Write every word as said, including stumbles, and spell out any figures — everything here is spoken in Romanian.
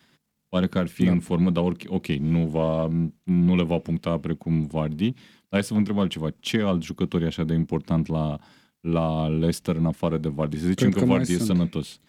pare că ar fi da. în formă, dar ok, nu, va, nu le va puncta precum Vardy. Dar hai să vă întreb altceva. Ce alt jucător e așa de important la, la Leicester în afară de Vardy? Să zicem Cred că, că Vardy e sunt. sănătos.